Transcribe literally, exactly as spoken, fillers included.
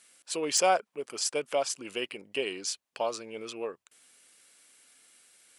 So he sat with a steadfastly vacant gaze, pausing in his work.